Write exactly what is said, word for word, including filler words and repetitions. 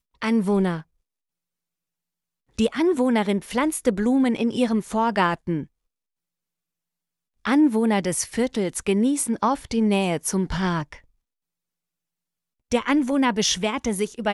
Anwohner. Die Anwohnerin pflanzte Blumen in ihrem Vorgarten. Anwohner des Viertels genießen oft die Nähe zum Park. Der Anwohner beschwerte sich über